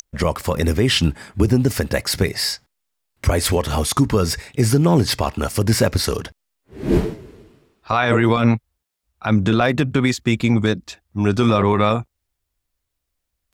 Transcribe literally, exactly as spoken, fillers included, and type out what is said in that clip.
drug for innovation within the fintech space. PricewaterhouseCoopers is the knowledge partner for this episode. Hi everyone, I'm delighted to be speaking with Mridul Arora,